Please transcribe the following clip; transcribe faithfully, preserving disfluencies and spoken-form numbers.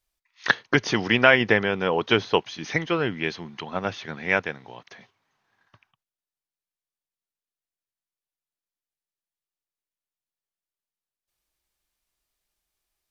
그치, 우리 나이 되면은 어쩔 수 없이 생존을 위해서 운동 하나씩은 해야 되는 것 같아.